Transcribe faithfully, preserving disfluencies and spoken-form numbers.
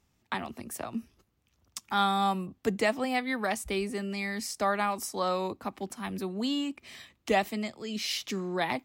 I don't think so. Um, but definitely have your rest days in there. Start out slow a couple times a week. Definitely stretch